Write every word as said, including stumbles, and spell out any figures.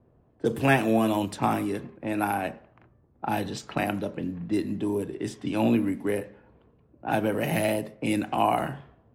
to plant one on Tanya, and I I just clammed up and didn't do it. It's the only regret I've ever had in our